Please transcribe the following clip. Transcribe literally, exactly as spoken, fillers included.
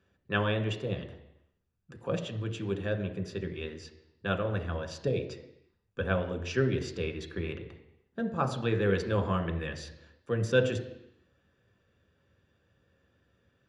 Now I understand. The question which you would have me consider is not only how a state, but how a luxurious state is created. And possibly there is no harm in this, for in such a